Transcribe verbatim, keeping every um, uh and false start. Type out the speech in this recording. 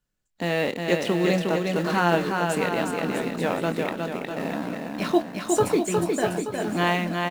Eh, jag tror jag inte tror att den här, här serien ska göra det. Jag hoppas lite. Nej, nej.